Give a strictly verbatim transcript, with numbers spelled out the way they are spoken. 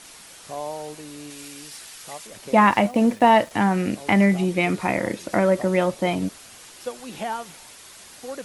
Yeah, I think that um, energy vampires are like a real thing. So we have